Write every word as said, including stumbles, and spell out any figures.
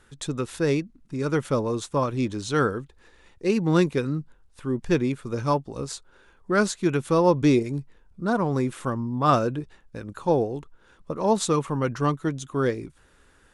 to the fate the other fellows thought he deserved, Abe Lincoln, through pity for the helpless, rescued a fellow being not only from mud and cold, but also from a drunkard's grave.